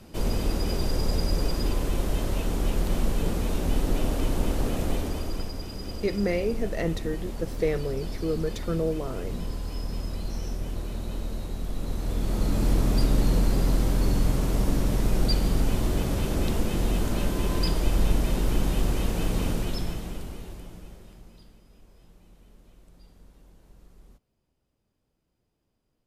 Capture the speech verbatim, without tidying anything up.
It may have entered the family through a maternal line.